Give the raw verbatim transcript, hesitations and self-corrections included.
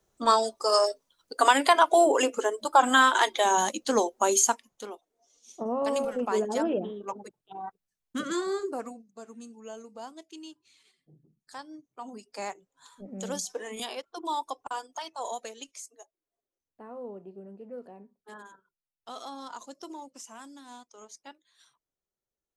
Mau ke kemarin kan aku liburan tuh karena ada itu loh, Waisak itu loh. Kan Oh, liburan minggu lalu panjang ya? nih, long weekend. Mm-mm, baru baru minggu lalu banget ini. Kan long weekend. Mm-mm. Terus sebenarnya itu mau ke pantai atau Obelix enggak? Tahu di Gunung Kidul kan? Nah, eh, eh, aku tuh mau ke sana. Terus kan